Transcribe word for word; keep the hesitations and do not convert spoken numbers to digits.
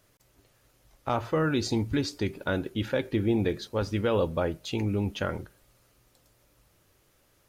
A fairly simplistic and effective index was developed by Qin Lung Chang.